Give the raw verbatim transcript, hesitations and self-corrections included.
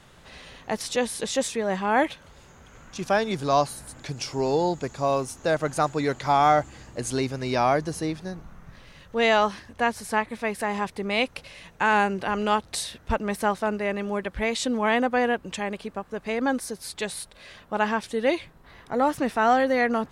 It's just it's just really hard. Do you find you've lost control because there, for example, your car is leaving the yard this evening? Well, that's a sacrifice I have to make, and I'm not putting myself under any more depression, worrying about it and trying to keep up the payments. It's just what I have to do. I lost my father there not